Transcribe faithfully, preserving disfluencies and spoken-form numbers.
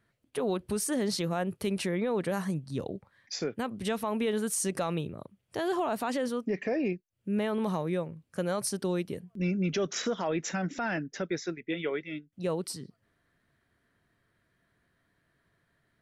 就我不是很喜欢 tincture， 因为我觉得它很油，是那比较方便就是吃 gummy 嘛。但是后来发现说也可以，没有那么好用，可能要吃多一点。你你就吃好一餐饭，特别是里边有一点油脂。